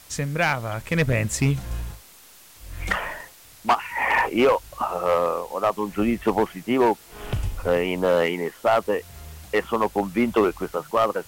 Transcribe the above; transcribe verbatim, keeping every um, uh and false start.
Sembrava, che ne pensi? Ma io uh, ho dato un giudizio positivo uh, in, in estate e sono convinto che questa squadra